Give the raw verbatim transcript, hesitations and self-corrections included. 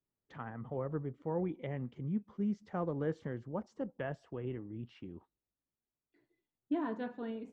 time. However, before we end, can you please tell the listeners what's the best way to reach you? Yeah, definitely.